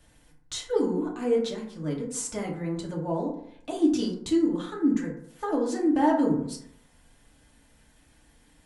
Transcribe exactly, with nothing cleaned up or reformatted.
Two, I ejaculated, staggering to the wall. Eighty-two hundred thousand baboons.